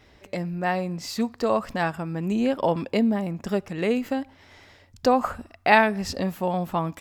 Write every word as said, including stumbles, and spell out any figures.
In mijn zoektocht naar een manier om in mijn drukke leven toch ergens een vorm van